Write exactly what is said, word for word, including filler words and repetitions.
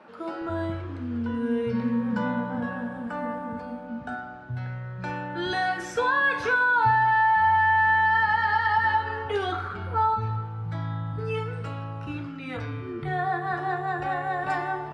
có mấy người đưa lệ xóa cho em được không những kỷ niệm đã